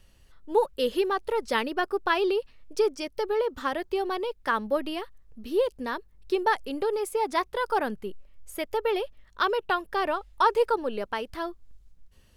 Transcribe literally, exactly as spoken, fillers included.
ମୁଁ ଏହିମାତ୍ର ଜାଣିବାକୁ ପାଇଲି ଯେ ଯେତେବେଳେ ଭାରତୀୟମାନେ କାମ୍ବୋଡିଆ, ଭିଏତନାମ କିମ୍ବା ଇଣ୍ଡୋନେସିଆ ଯାତ୍ରା କରନ୍ତି, ସେତେବେଳେ ଆମେ ଟଙ୍କାର ଅଧିକ ମୂଲ୍ୟ ପାଇଥାଉ।